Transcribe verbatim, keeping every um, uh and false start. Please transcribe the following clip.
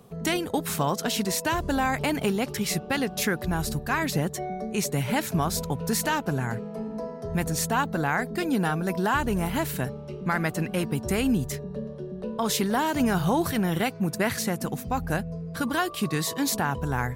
Meteen opvalt als je de stapelaar en elektrische pallettruck naast elkaar zet, is de hefmast op de stapelaar. Met een stapelaar kun je namelijk ladingen heffen, maar met een E P T niet. Als je ladingen hoog in een rek moet wegzetten of pakken, gebruik je dus een stapelaar.